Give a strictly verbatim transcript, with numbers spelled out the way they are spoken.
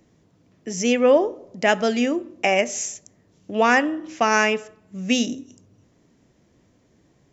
zero W S one five V.